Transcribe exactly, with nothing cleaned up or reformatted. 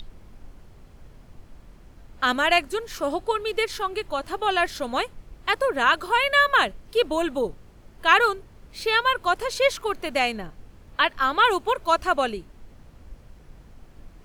আমার একজন সহকর্মীদের সঙ্গে কথা বলার সময় এত রাগ হয় না আমার কি বলবো, কারণ সে আমার কথা শেষ করতে দেয় না আর আমার ওপর কথা বলে।